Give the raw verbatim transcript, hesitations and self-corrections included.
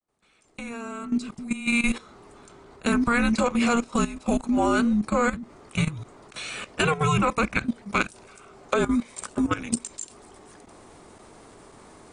and we, and Brandon taught me how to play Pokemon card game, and I'm really not that good, but I'm, I'm learning.